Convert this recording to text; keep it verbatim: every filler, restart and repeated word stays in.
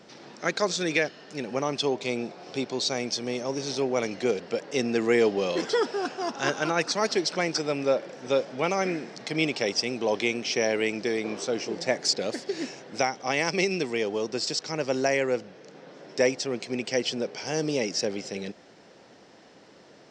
I constantly get, you know, when I'm talking, people saying to me, oh, this is all well and good, but in the real world. and, and I try to explain to them that, that when I'm communicating, blogging, sharing, doing social tech stuff, that I am in the real world. There's just kind of a layer of data and communication that permeates everything. And